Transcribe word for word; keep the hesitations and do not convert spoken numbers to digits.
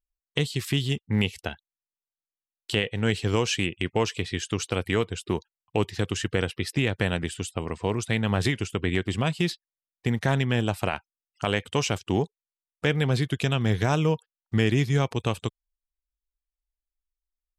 έχει φύγει νύχτα. Και ενώ είχε δώσει υπόσχεση στους στρατιώτες του ότι θα τους υπερασπιστεί απέναντι στους σταυροφόρους, θα είναι μαζί τους στο πεδίο της μάχης, την κάνει με ελαφρά. Αλλά εκτός αυτού, παίρνει μαζί του και ένα μεγάλο μερίδιο από το αυτοκίνητο.